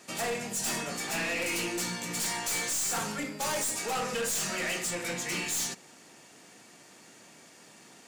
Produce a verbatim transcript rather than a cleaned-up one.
paint and the pain, sacrifice, wonders, creativities.